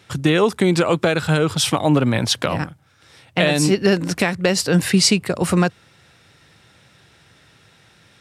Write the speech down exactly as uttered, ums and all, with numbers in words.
gedeeld, kun je dus ook bij de geheugens van andere mensen komen. Ja. En, en het, het krijgt best een fysieke of een